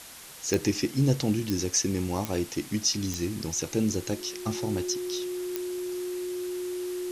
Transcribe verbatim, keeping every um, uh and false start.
Cet effet inattendu des accès mémoire a été utilisé dans certaines attaques informatiques.